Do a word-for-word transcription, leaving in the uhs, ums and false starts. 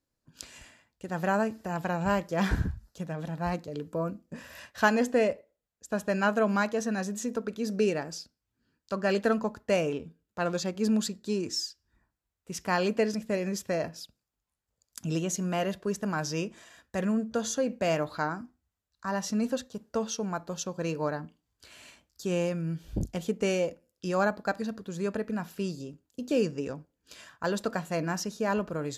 Και τα, βραδα, τα βραδάκια, και τα βραδάκια λοιπόν, χάνεστε στα στενά δρομάκια σε αναζήτηση τοπικής μπύρας, των καλύτερων κοκτέιλ, παραδοσιακής μουσικής, της καλύτερης νυχτερινής θέας. Οι λίγες ημέρες που είστε μαζί περνούν τόσο υπέροχα, αλλά συνήθως και τόσο μα τόσο γρήγορα. Και έρχεται η ώρα που κάποιος από τους δύο πρέπει να φύγει, ή και οι δύο. Άλλωστε ο καθένας έχει άλλο προορισμό.